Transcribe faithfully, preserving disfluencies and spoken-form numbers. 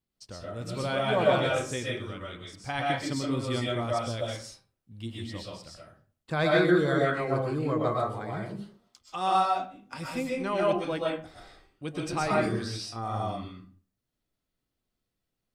Star. That's, That's what I, I, I got to say to the Red Wings. Package some of those young prospects, get yourself a star. Tiger, you already know what you know about the Lions? Uh, I think, I think no, with, like, like with the, the Tigers, um,